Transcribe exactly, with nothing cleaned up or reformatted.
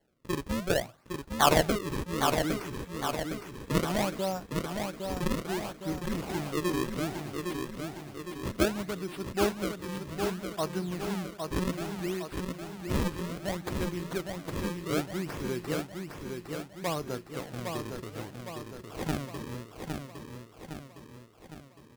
Araba, araba, araba, Dinamada, Dinamada, olmadı bir futbol, futbol adımızın, adımızın, adımızın, çıkabilecek, olduğu sürece, Bağdat'ta, Bağdat'ta, Bağdat'ta.